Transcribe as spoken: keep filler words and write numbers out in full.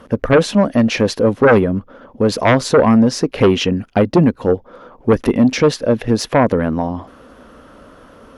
The personal interest of William was also on this occasion identical with the interest of his father-in-law.